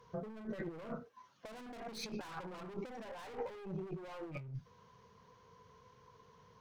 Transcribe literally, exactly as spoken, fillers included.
anterior, poden participar com a grup de treball o individualment.